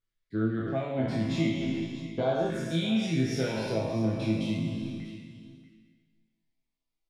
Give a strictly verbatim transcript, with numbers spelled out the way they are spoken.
You're you're probably too cheap. Guys, it's easy to sell stuff when they're too cheap.